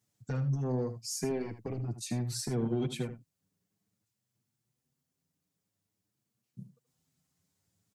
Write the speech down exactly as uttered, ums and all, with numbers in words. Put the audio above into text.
tentando ser produtivo, ser útil.